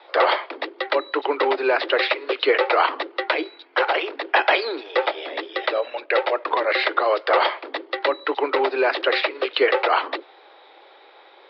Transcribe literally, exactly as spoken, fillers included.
పట్టుకుంటూ వదిలేస్తా సిండికేట్రా. దమ్ముంటే పట్టుకోరా షికావత, పట్టుకుంటూ వదిలేస్తా సిండికేట్రా.